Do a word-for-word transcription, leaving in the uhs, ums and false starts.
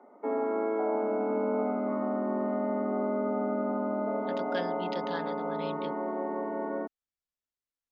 हाँ, तो कल भी तो था ना तुम्हारा इंटरव्यू।